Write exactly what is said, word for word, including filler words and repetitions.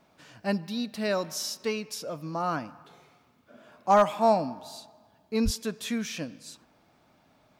and detailed states of mind, our homes, institutions,